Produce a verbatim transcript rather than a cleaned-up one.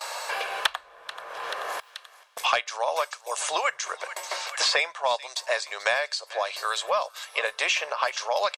Hydraulic or fluid driven. The same problems as pneumatics apply here as well. In addition, hydraulic